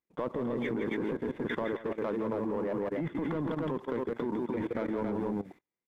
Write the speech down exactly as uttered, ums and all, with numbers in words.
Toate meciurile se desfășoară pe stadionul Gloria. Discutăm tot pe turul pe stadionul